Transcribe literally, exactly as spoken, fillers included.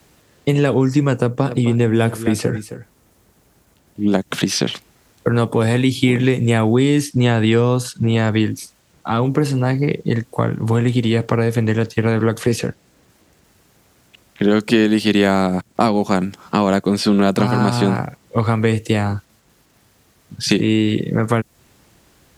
En la última etapa y viene Black Freezer. Black Freezer. Pero no puedes elegirle ni a Whis, ni a Dios, ni a Bills. A un personaje el cual vos elegirías para defender la tierra de Black Freezer. Creo que elegiría a Gohan, ahora con su nueva transformación. Ah, Gohan bestia. Sí. Sí, me parece.